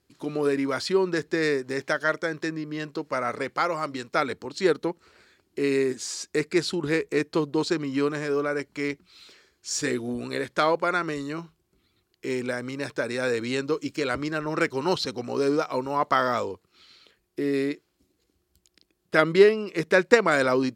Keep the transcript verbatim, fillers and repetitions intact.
como derivación de, este, de esta carta de entendimiento para reparos ambientales, por cierto, es, es que surge estos doce millones de dólares que, según el Estado panameño, eh, la mina estaría debiendo y que la mina no reconoce como deuda o no ha pagado. Eh, también está el tema de la, audit